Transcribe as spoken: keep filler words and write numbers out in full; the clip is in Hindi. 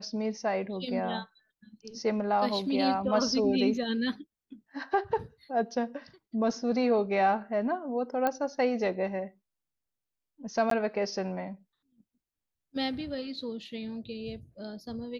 कश्मीर साइड हो गया, शिमला। जी। शिमला हो गया, कश्मीर तो अभी मसूरी। नहीं जाना। अच्छा, मसूरी हो गया है ना, वो थोड़ा सा सही जगह है समर वेकेशन में। मैं भी वही सोच रही हूँ कि ये समर